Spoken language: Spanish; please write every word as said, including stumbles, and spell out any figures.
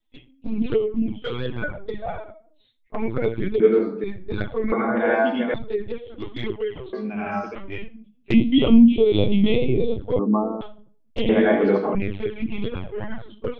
Mucho de la, de la, vamos a decir, de, de, de la forma gráfica de, de los videojuegos. También se envía mucho del anime y de la forma en la que los japoneses ven a sus personajes.